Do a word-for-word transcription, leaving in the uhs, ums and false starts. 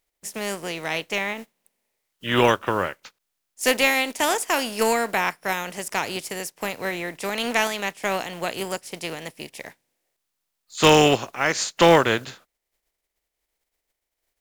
smoothly, right, Darren? You are correct. So, Darren, tell us how your background has got you to this point where you're joining Valley Metro and what you look to do in the future. So, I started